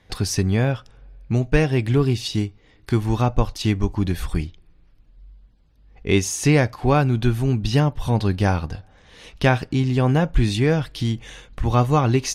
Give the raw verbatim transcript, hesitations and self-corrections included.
Notre Seigneur, mon Père est glorifié que vous rapportiez beaucoup de fruits. Et c'est à quoi nous devons bien prendre garde, car il y en a plusieurs qui, pour avoir l'extérieur